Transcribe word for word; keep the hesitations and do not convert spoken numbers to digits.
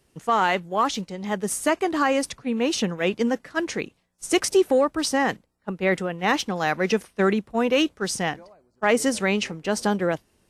Five, Washington had the second highest cremation rate in the country, sixty-four percent, compared to a national average of thirty point eight percent. Prices range from just under a